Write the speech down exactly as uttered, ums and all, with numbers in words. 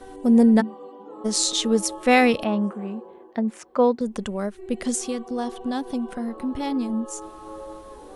When the nun heard this, she was very angry and scolded the dwarf because he had left nothing for her companions.